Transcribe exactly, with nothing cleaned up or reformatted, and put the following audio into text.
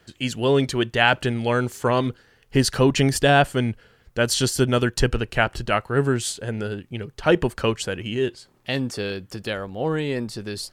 He's willing to adapt and learn from his coaching staff, and that's just another tip of the cap to Doc Rivers and the, you know, type of coach that he is. And to, to Daryl Morey and to this